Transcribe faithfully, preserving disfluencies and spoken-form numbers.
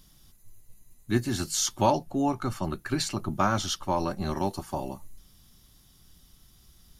Dit is it skoalkoarke fan de kristlike basisskoalle yn Rottefalle.